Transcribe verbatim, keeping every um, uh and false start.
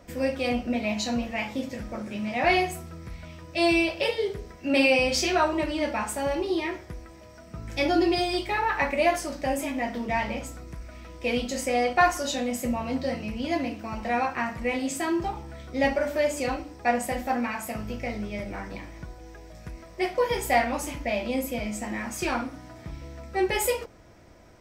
fue quien me leyó mis registros por primera vez. Eh, él me lleva a una vida pasada mía, en donde me dedicaba a crear sustancias naturales, que dicho sea de paso, yo en ese momento de mi vida me encontraba realizando la profesión para ser farmacéutica el día de mañana. Después de esa hermosa experiencia de sanación, me empecé